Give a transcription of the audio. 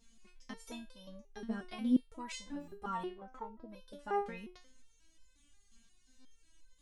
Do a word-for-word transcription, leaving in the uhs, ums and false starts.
of thinking about any portion of the body will tend to make it vibrate.